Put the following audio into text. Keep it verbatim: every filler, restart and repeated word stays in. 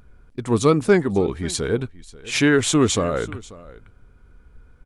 It was unthinkable, he said. Sheer suicide.